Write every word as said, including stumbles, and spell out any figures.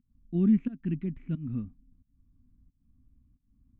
Orissa cricket Sangh